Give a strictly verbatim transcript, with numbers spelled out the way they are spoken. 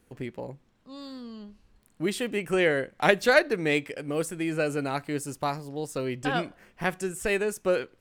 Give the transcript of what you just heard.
people. Mm. We should be clear. I tried to make most of these as innocuous as possible, so we didn't oh. have to say this, but